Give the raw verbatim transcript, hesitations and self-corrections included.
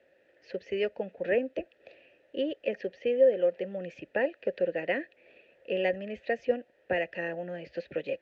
subsidio concurrente y el subsidio del orden municipal que otorgará la administración para cada uno de estos proyectos.